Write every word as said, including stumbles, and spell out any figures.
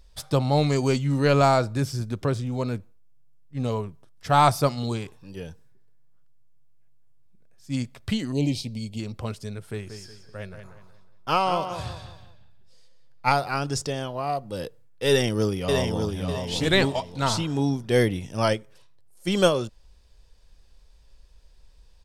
the moment where you realize this is the person you want to, you know, try something with. Yeah. See, Pete really should be getting punched in the face, face. right now. I don't. I, I understand why, but it ain't really all. It ain't really all. She it ain't. Moved, nah. She moved dirty, and like females.